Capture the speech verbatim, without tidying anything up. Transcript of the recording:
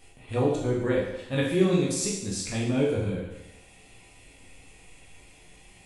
held her breath, and a feeling of sickness came over her.